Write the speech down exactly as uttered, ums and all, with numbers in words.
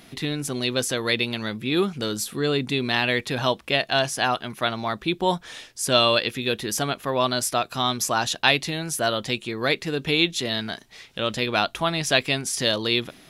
iTunes and leave us a rating and review. Those really do matter to help get us out in front of more people. So if you go to summit for wellness dot com slash iTunes, that'll take you right to the page, and it'll take about twenty seconds to leave